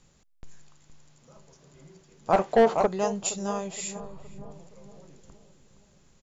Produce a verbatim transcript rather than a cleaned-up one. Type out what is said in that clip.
парковка для начинающих